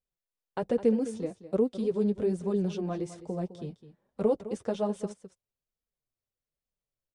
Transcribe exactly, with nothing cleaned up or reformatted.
От этой мысли руки его непроизвольно сжимались в кулаки, рот искажался в